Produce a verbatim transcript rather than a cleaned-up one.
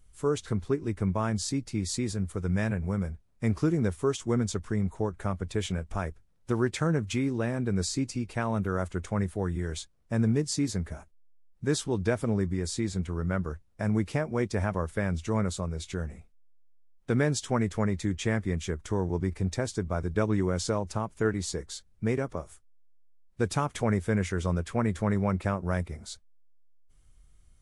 first completely combined C T season for the men and women, including the first Women's Supreme Court competition at Pipe, the return of G-Land in the C T calendar after twenty-four years, and the mid-season cut. This will definitely be a season to remember, and we can't wait to have our fans join us on this journey. The Men's twenty twenty-two Championship Tour will be contested by the W S L Top thirty-six, made up of the top twenty finishers on the twenty twenty-one Count Rankings.